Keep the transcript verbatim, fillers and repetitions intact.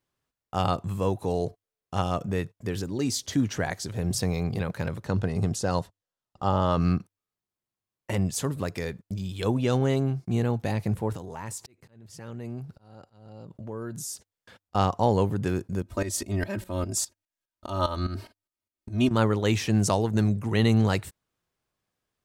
uh, vocal. Uh, that there's at least two tracks of him singing, you know, kind of accompanying himself, um, and sort of like a yo-yoing, you know, back and forth, elastic kind of sounding uh, uh, words uh, all over the the place in your headphones. Um, meet my relations, all of them grinning like